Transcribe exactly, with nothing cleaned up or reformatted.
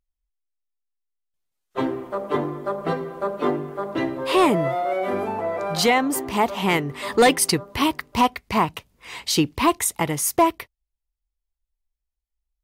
Hen. Jem's pet hen likes to peck, peck, peck. She pecks at a speck